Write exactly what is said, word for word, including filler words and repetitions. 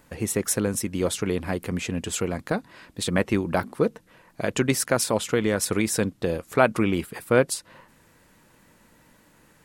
His Excellency the Australian High Commissioner to Sri Lanka, Mister Matthew Duckworth, uh, to discuss Australia's recent uh, flood relief efforts.